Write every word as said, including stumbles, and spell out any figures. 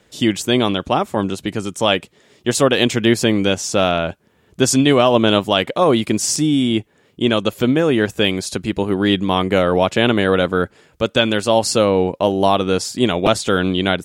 huge thing on their platform, just because it's like you're sort of introducing this uh, this new element of like, oh, you can see, you know, the familiar things to people who read manga or watch anime or whatever, but then there's also a lot of this, you know, Western United